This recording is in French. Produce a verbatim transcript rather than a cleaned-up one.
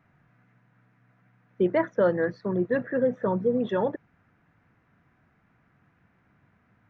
Ces personnes sont les deux plus récents dirigeants de